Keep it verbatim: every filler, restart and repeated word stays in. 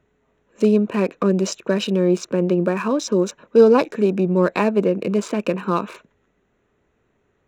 The impact on discretionary spending by households will likely be more evident in the second half